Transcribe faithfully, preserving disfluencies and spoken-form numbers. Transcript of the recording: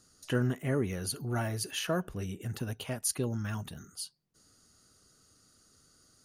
Western areas rise sharply into the Catskill Mountains.